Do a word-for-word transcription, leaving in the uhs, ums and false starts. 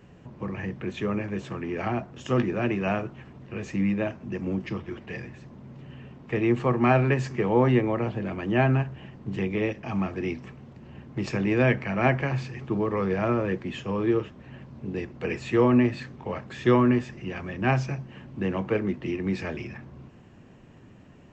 por las expresiones de solidaridad recibidas de muchos de ustedes. Quería informarles que hoy en horas de la mañana llegué a Madrid. Mi salida de Caracas estuvo rodeada de episodios de presiones, coacciones y amenazas de no permitir mi salida.